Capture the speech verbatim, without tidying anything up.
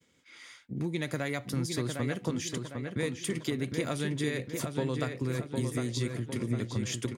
Bugüne kadar yaptığınız Bugüne çalışmaları kadar konuştuk çalışmaları ve konuştuk. Türkiye'deki ve az önce futbol odaklı izleyici kültürünü de konuştuk.